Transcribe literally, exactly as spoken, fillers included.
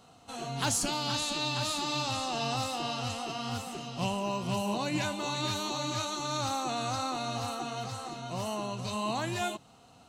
حسن آقای من آقای